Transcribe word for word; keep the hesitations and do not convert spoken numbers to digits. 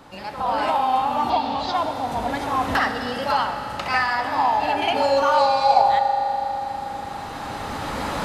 นะตอนบางคนชอบบางคนเขาไม่ชอบถามนี้ดีกว่าการหอมมือโต